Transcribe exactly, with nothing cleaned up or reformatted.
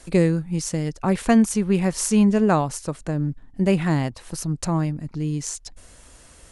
"Go," he said. "I fancy we have seen the last of them," and they had, for some time at least.